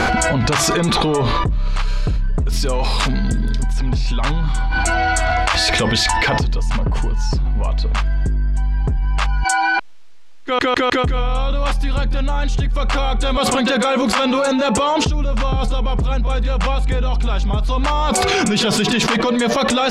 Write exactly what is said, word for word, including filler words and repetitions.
Und das Intro ist ja auch hm, ziemlich lang. Ich glaube, ich cutte das mal kurz. Warte. Du hast direkt den Einstieg verkackt, denn was bringt der Geilwuchs, wenn du in der Baumschule warst? Aber brennt bei dir was, geh doch gleich mal zum Arzt. Nicht, dass ich dich fick und mir vergleich.